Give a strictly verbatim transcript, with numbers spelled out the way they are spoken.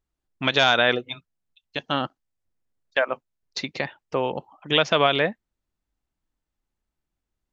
मजा आ रहा है लेकिन। हाँ। चलो। ठीक है, तो अगला सवाल है।